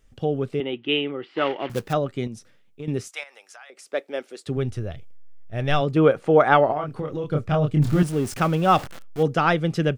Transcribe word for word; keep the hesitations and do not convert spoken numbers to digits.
pull within a game or so of the Pelicans in the standings. I expect Memphis to win today. And that'll do it for our On-Court Look of Pelicans Grizzlies. Coming up, we'll dive into the